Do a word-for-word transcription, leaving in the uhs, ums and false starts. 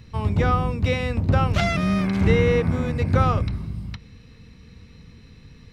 四元豚デブ猫